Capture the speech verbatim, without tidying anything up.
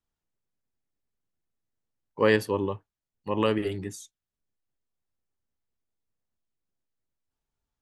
كويس والله. والله بينجز.